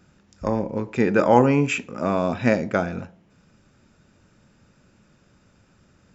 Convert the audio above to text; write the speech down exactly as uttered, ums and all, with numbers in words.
oh okay the orange uh hair guy lah